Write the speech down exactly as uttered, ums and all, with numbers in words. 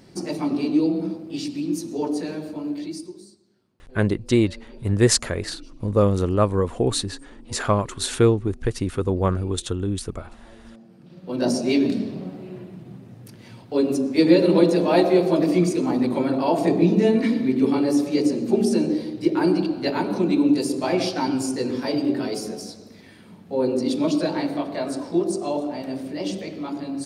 Das Evangelium, ich bin's, Worte von Christus. And it did, in this case, although as a lover of horses, his heart was filled with pity for the one who was to lose the battle. Und das Leben. Und wir werden heute, weil wir von der Pfingstgemeinde kommen, auch verbinden mit Johannes vierzehn, fünfzehn, die An der Ankündigung des Beistands des Heiligen Geistes. Und ich möchte einfach ganz kurz auch eine Flashback machen